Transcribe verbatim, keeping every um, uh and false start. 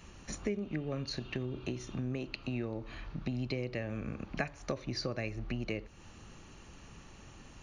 thing you want to do is make your beaded um, that stuff you saw that is beaded,